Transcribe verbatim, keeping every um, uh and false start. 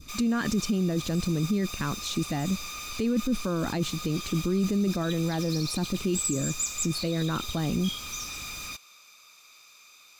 Do not detain those gentlemen here, Count, she said. They would prefer, I should think, to breathe in the garden rather than suffocate here, since they are not playing.